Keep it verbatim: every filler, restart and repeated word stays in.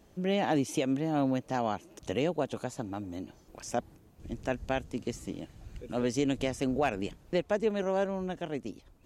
A diciembre hemos estado a tres o cuatro casas más o menos. WhatsApp, en tal parte, qué sé yo. Los vecinos que hacen guardia. Del patio me robaron una carretilla.